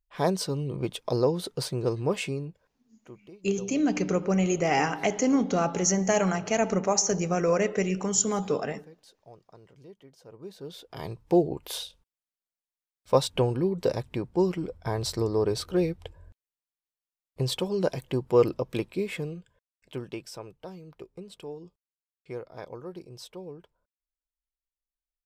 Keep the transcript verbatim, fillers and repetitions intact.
Hanson, which allows a single machine to take Il the team che propone l'idea è tenuto a presentare una chiara proposta di valore per il consumatore. effects on unrelated services and ports. First, download the ActivePerl and Slowlore script. Install the ActivePerl application. It will take some time to install. Here I already installed.